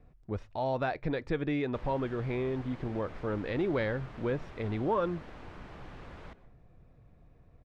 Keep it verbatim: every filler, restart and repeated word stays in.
With all that connectivity in the palm of your hand, you can work from anywhere with anyone.